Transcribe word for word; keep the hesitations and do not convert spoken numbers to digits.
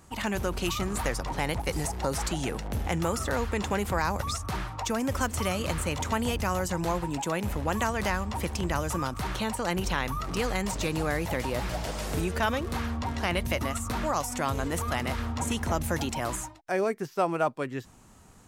eight hundred locations, there's a Planet Fitness close to you. And most are open twenty-four hours. Join the club today and save twenty-eight dollars or more when you join for one dollar down, fifteen dollars a month. Cancel anytime. Deal ends January thirtieth. Are you coming? Planet Fitness. We're all strong on this planet. See club for details. I like to sum it up by just